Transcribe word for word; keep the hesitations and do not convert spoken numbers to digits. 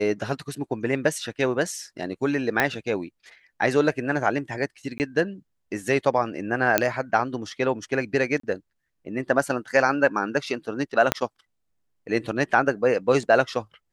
دخلت قسم كومبلين بس شكاوي بس، يعني كل اللي معايا شكاوي. عايز اقول لك ان انا اتعلمت حاجات كتير جدا. ازاي؟ طبعا ان انا الاقي حد عنده مشكله ومشكله كبيره جدا. ان انت مثلا تخيل عندك ما عندكش انترنت بقالك شهر، الانترنت عندك باي- بايظ بقالك شهر.